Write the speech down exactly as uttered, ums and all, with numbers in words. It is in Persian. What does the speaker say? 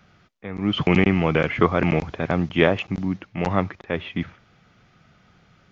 امروز خونهی مادر شوهر محترم جشن بود، ما هم که تشریف